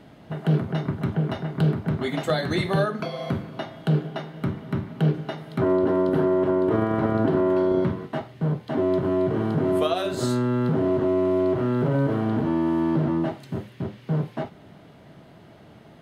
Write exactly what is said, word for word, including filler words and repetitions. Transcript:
We can try reverb. Fuzz.